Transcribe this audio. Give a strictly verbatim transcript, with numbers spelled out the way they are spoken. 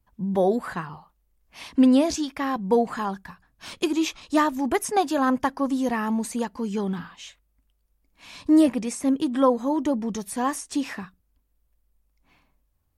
Bouchal. Mně říká bouchalka, i když já vůbec nedělám takový rámus jako Jonáš. Někdy jsem i dlouhou dobu docela sticha.